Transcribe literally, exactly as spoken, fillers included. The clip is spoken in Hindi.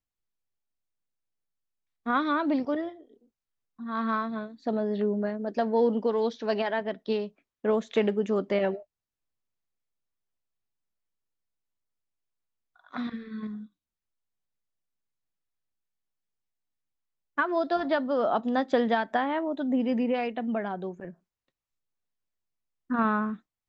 हाँ हाँ बिल्कुल। हाँ हाँ हाँ समझ रही हूँ मैं, मतलब वो उनको रोस्ट वगैरह करके, रोस्टेड कुछ होते हैं वो। हाँ हाँ, वो तो जब अपना चल जाता है वो तो धीरे धीरे आइटम बढ़ा दो फिर। हाँ